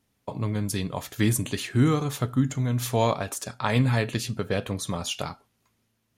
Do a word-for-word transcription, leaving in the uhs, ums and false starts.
Ordnungen sehen oft wesentlich höhere Vergütungen vor als der einheitliche Bewertungsmaßstab.